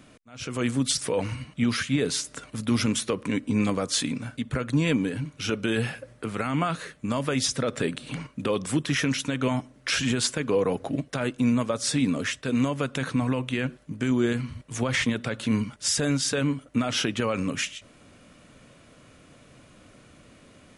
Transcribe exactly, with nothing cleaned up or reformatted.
Nasze województwo już jest w dużym stopniu innowacyjne i pragniemy, żeby w ramach nowej strategii do dwa tysiące trzydziestego roku ta innowacyjność, te nowe technologie były właśnie takim sensem naszej działalności.